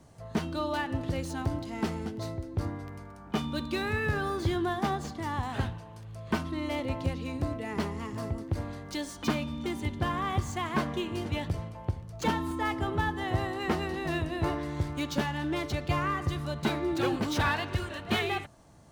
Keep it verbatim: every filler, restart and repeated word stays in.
go out and play sometimes, but girls, you must not let it get you down. Just take this advice I give you, just like a mother. You try to mentor guys to for do. Don't try to do the thing.